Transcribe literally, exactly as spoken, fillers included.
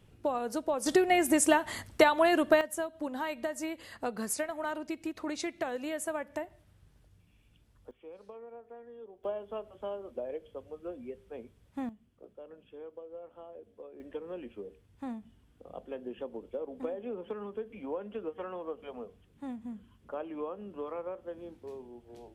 जो पॉझिटिव्हनेस दिसला त्यामुळे रुपयाचं पुन्हा एकदा जी घसरण होणार होती ती थोडीशी टळली असं वाटतंय? शेअर बाजाराचा आणि रुपयाचा तसा डायरेक्ट संबंध येत नाही, कारण शेअर बाजार हा इंटरनल इश्यू आहे आपल्या देशापुरता. रुपयाची घसरण होते ती युआनची घसरण होत असल्यामुळे. काल युआन जोरादार त्यांनी